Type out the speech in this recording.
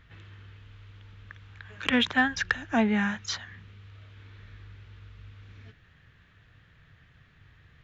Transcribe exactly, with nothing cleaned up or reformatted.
гражданская авиация